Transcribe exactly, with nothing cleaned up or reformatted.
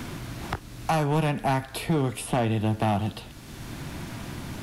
I wouldn't act too excited about it.